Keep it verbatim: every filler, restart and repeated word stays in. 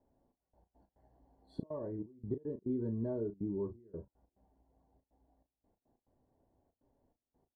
Sorry, we didn't even know you were here.